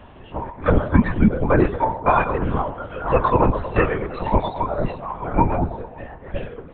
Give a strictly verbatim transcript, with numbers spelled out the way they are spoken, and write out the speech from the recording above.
vingt-cinq rue Convalescence par Athénien, quatre-vingt-dix-sept, six cent soixante-six.